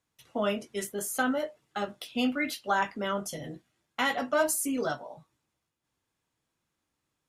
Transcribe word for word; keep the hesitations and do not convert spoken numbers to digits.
Point is the summit of Cambridge Black Mountain, at above sea level.